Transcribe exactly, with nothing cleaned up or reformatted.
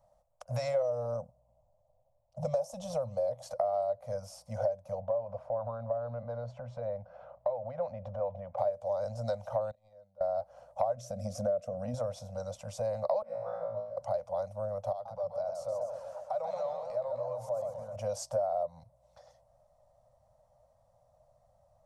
they are, the messages are mixed, because uh, you had Guilbeault, the former environment minister, saying, oh, we don't need to build new pipelines, and then Carney and uh, Hodgson, he's the natural resources minister, saying, oh, yeah, we're pipelines, we're going to talk about that. So I don't know, I don't know if like they're just... Um,